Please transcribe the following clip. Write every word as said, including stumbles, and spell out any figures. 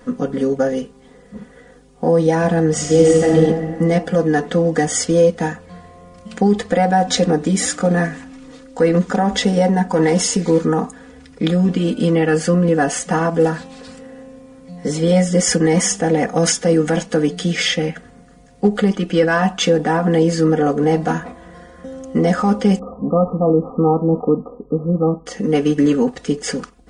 od ljubavi. O jaram zvijezdani, neplodna tuga svijeta, put prebačen od iskona, kojim kroče jednako nesigurno ljudi i nerazumljiva stabla. Zvijezde su nestale, ostaju vrtovi kiše, ukleti pjevači odavna izumrlog neba. Nehoteć dotvali smo odnekud život nevidljivu pticu.